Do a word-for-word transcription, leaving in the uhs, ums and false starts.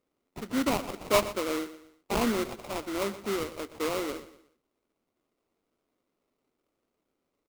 To do that successfully, I must have no fear of failure.